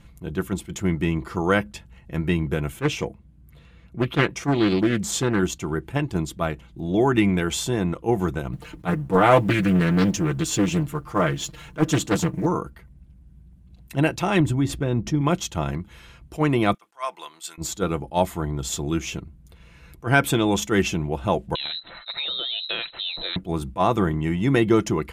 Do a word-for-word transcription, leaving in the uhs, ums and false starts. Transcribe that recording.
the difference between being correct and being beneficial. We can't truly lead sinners to repentance by lording their sin over them, by browbeating them into a decision for Christ. That just doesn't work. And at times we spend too much time pointing out the problems instead of offering the solution. Perhaps an illustration will help. If is bothering you, you may go to a